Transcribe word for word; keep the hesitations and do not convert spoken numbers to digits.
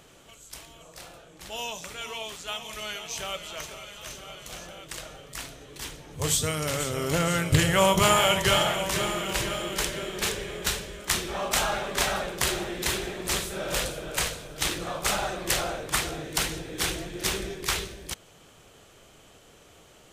مهر روزمون رو امشب زدن. حسین بیا برگرد، بیا برگرد حسین، بیا برگرد.